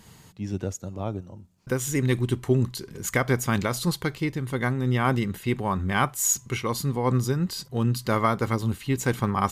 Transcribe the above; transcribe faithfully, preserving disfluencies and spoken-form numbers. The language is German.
diese das dann wahrgenommen? Das ist eben der gute Punkt. Es gab ja zwei Entlastungspakete im vergangenen Jahr, die im Februar und März beschlossen worden sind. Und da war, da war so eine Vielzahl von Maßnahmen